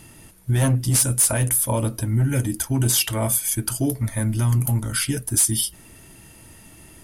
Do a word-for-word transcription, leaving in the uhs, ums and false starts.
Während dieser Zeit forderte Müller die Todesstrafe für Drogenhändler und engagierte sich